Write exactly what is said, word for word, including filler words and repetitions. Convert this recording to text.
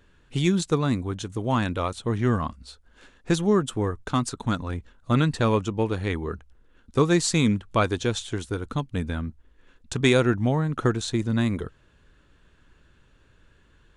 He used the language of the Wyandots or Hurons. His words were, consequently, unintelligible to Heyward, though they seemed, by the gestures that accompanied them, to be uttered more in courtesy than anger.